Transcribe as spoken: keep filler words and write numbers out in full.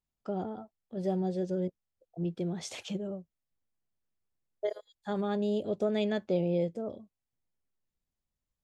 か、お邪魔女ドレス見てましたけど、それをたまに大人になってみると、